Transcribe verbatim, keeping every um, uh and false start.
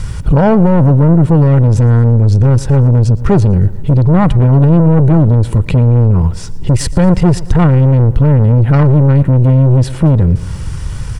Although the wonderful artisan was thus held as a prisoner, he did not build any more buildings for King Enos. He spent his time in planning how he might regain his freedom.